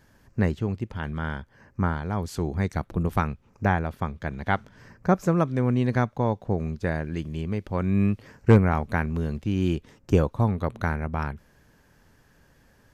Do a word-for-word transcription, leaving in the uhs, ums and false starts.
ในช่วงที่ผ่านมามาเล่าสู่ให้กับคุณผู้ฟังได้รับฟังกันนะครับครับสำหรับในวันนี้นะครับก็คงจะหลีกหนีไม่พ้นเรื่องราวการเมืองที่เกี่ยวข้องกับการระบาด